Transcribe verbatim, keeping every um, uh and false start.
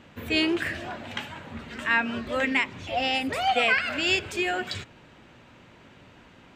I think I'm gonna end the video.